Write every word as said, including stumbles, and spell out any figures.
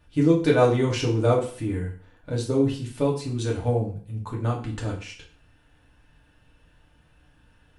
He looked at Alyosha without fear, as though he felt he was at home and could not be touched.